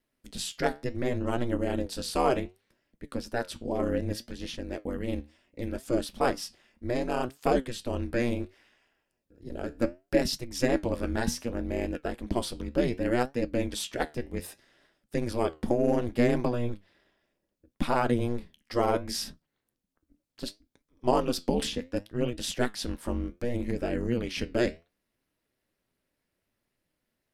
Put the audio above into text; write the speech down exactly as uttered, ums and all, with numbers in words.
distracted men running around in society, because that's why we're in this position that we're in in the first place. Men aren't focused on being, you know, the best example of a masculine man that they can possibly be. They're out there being distracted with things like porn, gambling, partying, drugs, just mindless bullshit that really distracts them from being who they really should be.